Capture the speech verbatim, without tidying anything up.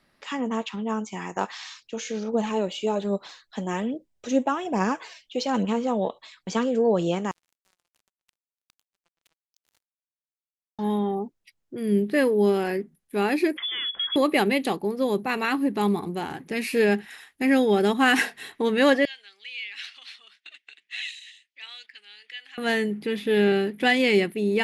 看着他成长起来的，就是如果他有需要，就很难不去帮一把。就像你看，像我，我相信如果我爷爷奶哦，嗯，对，我主要是我表妹找工作，我爸妈会帮忙吧，但是但是我的话，我没有这个能力，然后然后可能跟他们就是专业也不一样。